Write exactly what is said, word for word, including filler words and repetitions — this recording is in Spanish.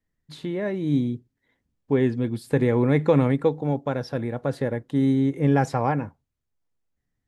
Chía y pues me gustaría uno económico como para salir a pasear aquí en la sabana.